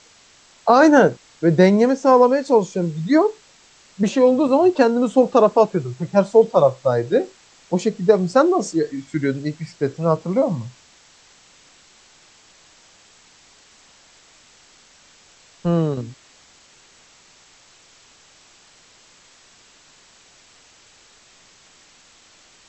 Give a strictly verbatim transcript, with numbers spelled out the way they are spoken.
Aynen. Ve dengemi sağlamaya çalışıyorum. Gidiyorum. Bir şey olduğu zaman kendimi sol tarafa atıyordum. Teker sol taraftaydı. O şekilde sen nasıl sürüyordun ilk bisikletini hatırlıyor musun? Hmm.